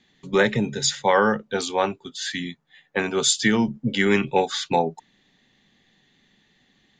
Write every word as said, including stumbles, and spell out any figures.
blackened as far as one could see, and it was still giving off smoke.